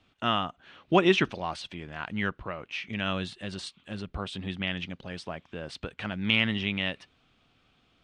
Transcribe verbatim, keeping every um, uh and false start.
Uh, what is your philosophy of that and your approach, you know, as, as a, as a person who's managing a place like this, but kind of managing it